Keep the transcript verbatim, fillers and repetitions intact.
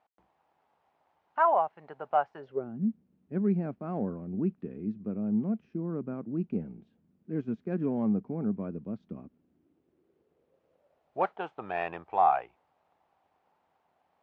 How often do the buses run? Every half hour on weekdays, but I'm not sure about weekends. There's a schedule on the corner by the bus stop. What does the man imply?